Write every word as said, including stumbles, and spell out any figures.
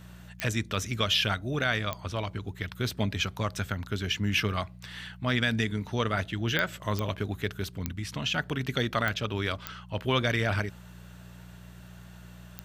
Ez itt az Igazság órája, az Alapjogokért Központ és a Karc ef em közös műsora. Mai vendégünk Horváth József, az Alapjogokért Központ biztonságpolitikai tanácsadója, a polgári elhárítás